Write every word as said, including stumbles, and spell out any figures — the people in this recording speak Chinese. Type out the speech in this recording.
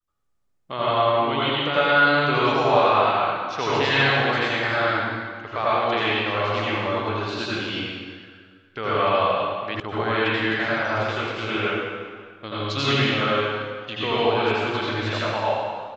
呃，我一般的话，首先我会先看就发布这一条新闻或者视频的媒体，我会去看它是不是呃知名的机构或者是不是很小号。